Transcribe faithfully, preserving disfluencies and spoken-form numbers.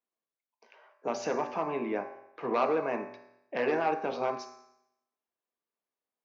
La seva família probablement eren artesans